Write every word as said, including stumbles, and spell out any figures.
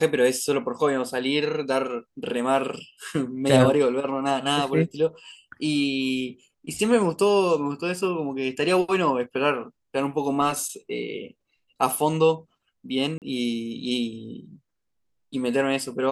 Eh, pero es solo por hobby, vamos a salir, dar, remar media Claro, hora y volvernos, nada, sí, nada por el sí. estilo. Y, y siempre me gustó, me gustó eso, como que estaría bueno esperar, esperar un poco más eh, a fondo, bien, y, y, y meterme en eso. Pero